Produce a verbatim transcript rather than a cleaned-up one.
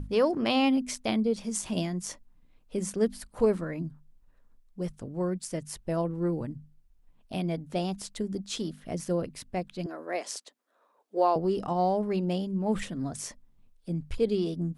The old man extended his hands, his lips quivering with the words that spelled ruin, and advanced to the chief as though expecting arrest, while we all remained motionless in pitying